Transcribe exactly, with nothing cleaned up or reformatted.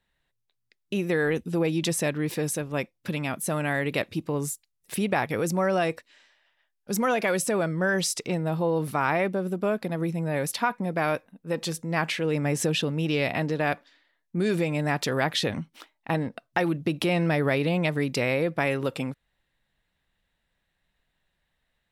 either the way you just said, Rufus, of like putting out sonar to get people's feedback. It was more like, it was more like I was so immersed in the whole vibe of the book and everything that I was talking about that just naturally my social media ended up moving in that direction. And I would begin my writing every day by looking